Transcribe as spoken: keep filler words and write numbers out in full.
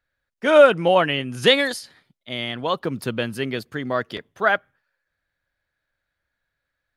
Good morning, Zingers, and welcome to Benzinga's Pre-Market Prep.